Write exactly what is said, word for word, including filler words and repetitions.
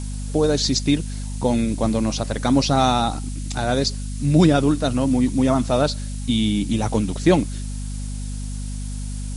pueda existir con cuando nos acercamos a, a edades muy adultas, ¿no? Muy, muy avanzadas, y, y la conducción.